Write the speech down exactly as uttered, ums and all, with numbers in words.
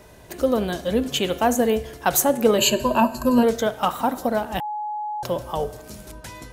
Кыланы рыбчи рҟазареи ҳаԥсадгьыл ашьапы ақәгылараҿы ахархәара ахьҭо ауп.